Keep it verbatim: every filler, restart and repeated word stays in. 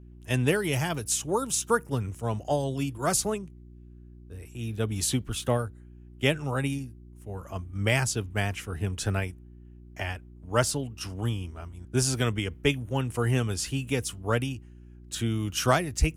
And there you have it. Swerve Strickland from All Elite Wrestling, the A E W superstar, getting ready for a massive match for him tonight at Wrestle Dream. I mean, this is going to be a big one for him as he gets ready to try to take